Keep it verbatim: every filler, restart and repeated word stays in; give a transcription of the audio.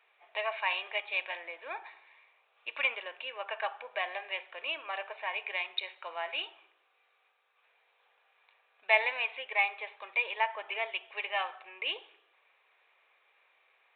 అంతగా ఫైన్గా చేయబడలేదు. ఇప్పుడు ఇందులోకి ఒక కప్పు బెల్లం వేసుకొని మరొకసారి గ్రైండ్ చేసుకోవాలి. బెల్లం వేసి గ్రైండ్ చేసుకుంటే ఇలా కొద్దిగా లిక్విడ్గా అవుతుంది.